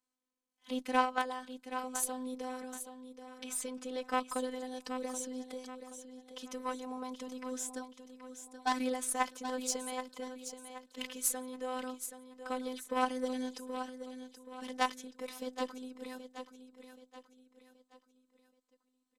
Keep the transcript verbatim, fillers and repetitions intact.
Ritrovala, ritrova sogni d'oro, sogni d'oro, e senti le coccole della natura su di te. Che tu voglia un momento di gusto, a rilassarti dolcemente, perché i sogni d'oro coglie il cuore della natura per darti il perfetto equilibrio.